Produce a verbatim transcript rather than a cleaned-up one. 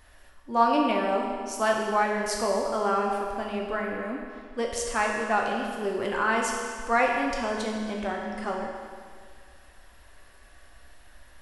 Long and narrow, slightly wider in skull, allowing for plenty of brain room, lips tight without any flew, and eyes bright, intelligent, and dark in color.